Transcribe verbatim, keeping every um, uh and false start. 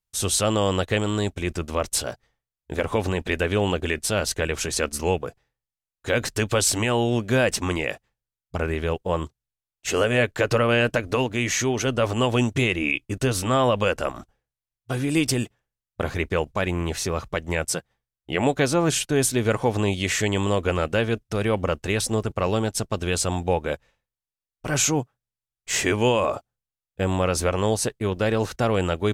Сусануа на каменные плиты дворца. Верховный придавил наглеца, оскалившись от злобы. «Как ты посмел лгать мне?» — проревел он. «Человек, которого я так долго ищу, уже давно в Империи, и ты знал об этом». «Повелитель!» — прохрипел парень, не в силах подняться. Ему казалось, что если Верховный еще немного надавит, то ребра треснут и проломятся под весом бога. «Прошу». «Чего?» Эмма развернулся и ударил второй ногой